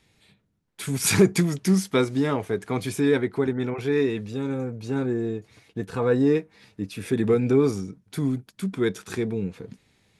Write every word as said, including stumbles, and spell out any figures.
Tout se tout tout se passe bien, en fait. Quand tu sais avec quoi les mélanger et bien bien les les travailler et que tu fais les bonnes doses, tout tout peut être très bon, en fait.